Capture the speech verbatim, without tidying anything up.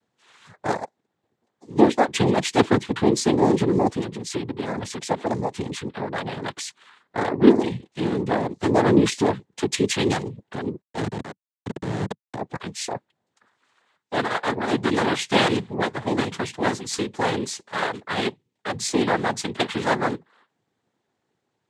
Similar to the multi-agency analysis of multi-agent aerodynamics, uh, really, and uh, and then I'm used to, to teaching and, and uh, and I, I really didn't understand what the whole interest was in seaplanes. Um, I had seen, I've seen pictures of them.